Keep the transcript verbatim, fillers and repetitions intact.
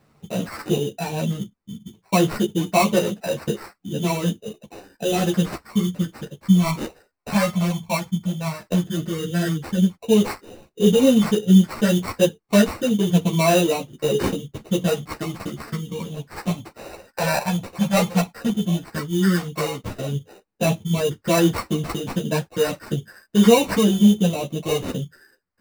basically um, basically bugger because you know a lot of the security it's not part of important to not everyday lives. And of course it is in the sense that firstly we have a moral obligation to prevent species from going extinct uh, and to prevent activities that we're engaged in that might guide species in that direction. There's also a legal obligation.